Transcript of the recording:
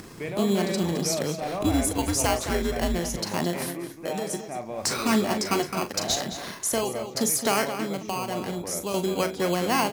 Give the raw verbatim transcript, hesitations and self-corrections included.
in the entertainment industry, even if you're saturated and there's a ton of there's a ton a ton of competition. So to start on the bottom and slowly work your way up